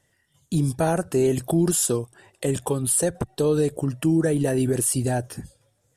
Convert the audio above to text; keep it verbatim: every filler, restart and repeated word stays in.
Imparte el curso "El concepto de cultura y la diversidad.